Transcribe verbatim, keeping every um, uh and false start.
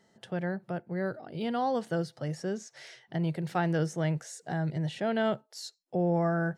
Twitter, but we're in all of those places, and you can find those links um, in the show notes or